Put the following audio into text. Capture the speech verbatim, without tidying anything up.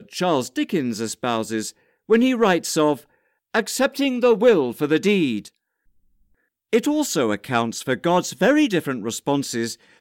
Charles Dickens espouses when he writes of accepting the will for the deed. It also accounts for God's very different responses